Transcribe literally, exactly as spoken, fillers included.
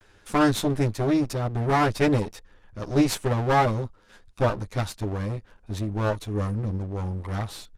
Find something to eat, I'll be right in it, at least for a while, thought the castaway as he walked around on the warm grass.